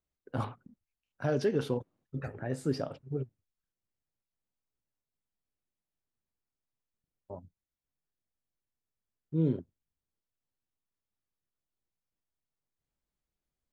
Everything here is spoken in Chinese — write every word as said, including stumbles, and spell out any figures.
啊，还有这个说法港台四小时，为什么？哦，嗯